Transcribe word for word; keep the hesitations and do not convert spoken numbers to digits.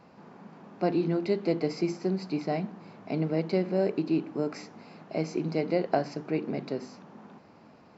but he noted that the system's design and whether IT works as intended are separate matters